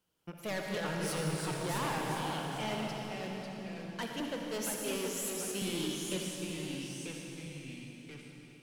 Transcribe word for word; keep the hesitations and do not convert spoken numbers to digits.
therapy on Zoom. Yeah. And, and I think that this is the, if